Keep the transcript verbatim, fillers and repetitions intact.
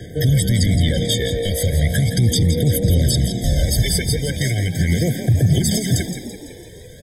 Каждый день ярче. Оформи карту Тинькофф Платинум. А список заблокированных номеров вы сможете...